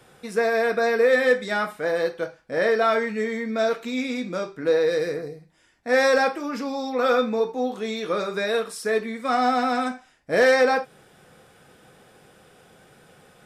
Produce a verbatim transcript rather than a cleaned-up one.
est belle et bien faite, elle a une humeur qui me plaît. Elle a toujours le mot pour rire, verser du vin. Elle a